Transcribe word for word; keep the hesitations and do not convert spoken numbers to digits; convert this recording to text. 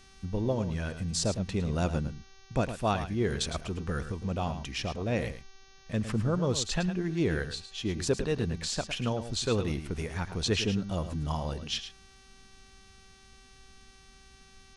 Bologna in seventeen eleven, but five years after the birth of Madame du Châtelet, and from her most tender years she exhibited an exceptional facility for the acquisition of knowledge.